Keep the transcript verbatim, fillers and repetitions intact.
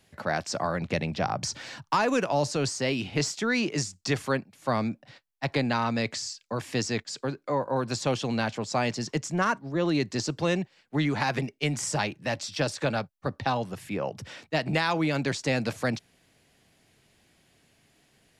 Democrats aren't getting jobs. I would also say history is different from economics or physics or, or or the social and natural sciences. It's not really a discipline where you have an insight that's just going to propel the field. That now we understand the French